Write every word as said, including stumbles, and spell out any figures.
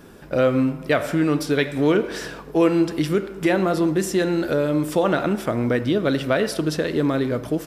ähm, ja, fühlen uns direkt wohl. Und ich würde gerne mal so ein bisschen ähm, vorne anfangen bei dir, weil ich weiß, du bist ja ehemaliger Profi.